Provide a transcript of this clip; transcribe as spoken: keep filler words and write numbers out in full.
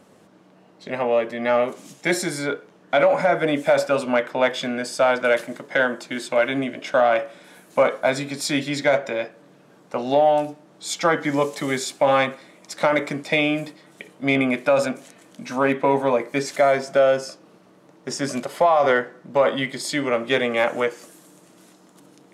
So how well I do now. This is, I don't have any pastels in my collection this size that I can compare them to, so I didn't even try. But as you can see, he's got the, the long, stripy look to his spine. It's kind of contained, meaning it doesn't drape over like this guy's does. This isn't the father, but you can see what I'm getting at with